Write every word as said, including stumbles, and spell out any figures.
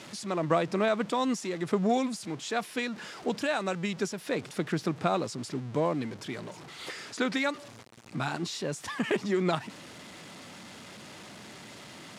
mellan Brighton och Everton, seger för Wolves mot Sheffield och tränarbyteseffekt för Crystal Palace som slog Burnley med tre noll. Slutligen Manchester United.